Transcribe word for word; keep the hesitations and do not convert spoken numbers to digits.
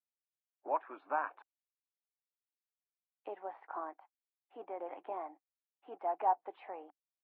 What was that? It was Scott. He did it again. He dug up the tree.